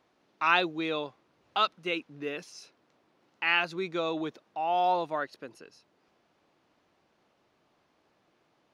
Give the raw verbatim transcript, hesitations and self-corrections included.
I will update this as we go with all of our expenses.